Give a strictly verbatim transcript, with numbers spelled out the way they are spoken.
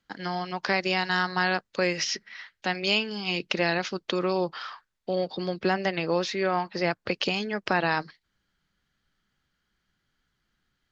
No, no caería nada mal, pues también eh, crear a futuro un- como un plan de negocio, aunque sea pequeño, para